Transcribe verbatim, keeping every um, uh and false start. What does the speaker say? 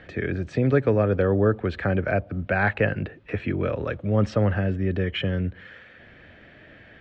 too, is it seemed like a lot of their work was kind of at the back end, if you will. Like once someone has the addiction,